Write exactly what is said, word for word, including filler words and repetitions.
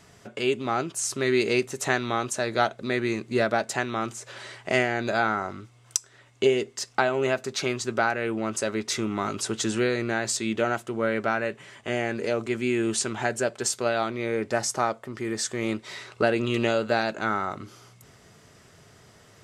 eight months, maybe eight to ten months. I got maybe yeah about ten months, and um, it I only have to change the battery once every two months, which is really nice. So you don't have to worry about it, and it'll give you some heads-up display on your desktop computer screen, letting you know that. Um,